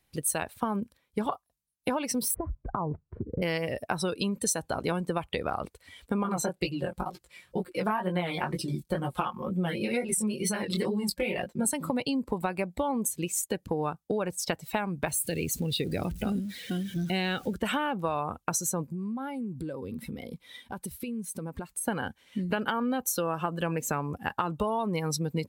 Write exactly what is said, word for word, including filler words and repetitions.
lite så här, fan, jag har, jag har liksom sett allt, eh, alltså inte sett allt, jag har inte varit överallt, men man har sett bilder på allt, och världen är jävligt liten och framåt, men jag är liksom så här, lite oinspirerad. Men sen kom jag in på Vagabonds lista på årets trettiofem bästa resmål tjugo arton, mm, mm, mm. Eh, och det här var alltså sånt mindblowing för mig, att det finns de här platserna. Mm. Bland annat så hade de liksom Albanien som ett nytt